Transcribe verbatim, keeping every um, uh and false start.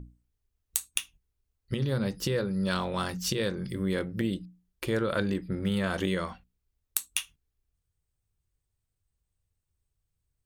Milion achiel nyawa achiel iwi abich kelo alip mia ariyo.